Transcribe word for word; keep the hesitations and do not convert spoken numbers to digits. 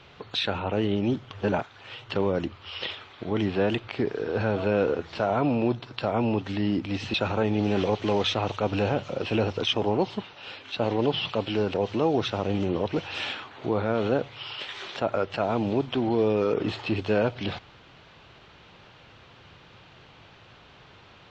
شهرين لا توالي، ولذلك هذا تعمد تعمد لشهرين من العطلة وشهر قبلها ثلاثة أشهر ونصف، شهر ونصف قبل العطلة وشهرين من العطلة، وهذا تعمد واستهداف